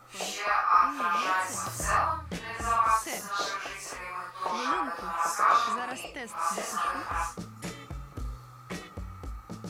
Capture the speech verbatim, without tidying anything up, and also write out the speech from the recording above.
się отражается в целом для безопасности наших жителей. Мы тоже об этом расскажем. Зараз тест запишу.